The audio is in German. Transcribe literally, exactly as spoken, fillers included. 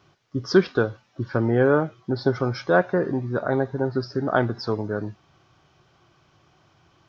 Die Züchter, die Vermehrer müssen schon stärker in diese Anerkennungssysteme einbezogen werden.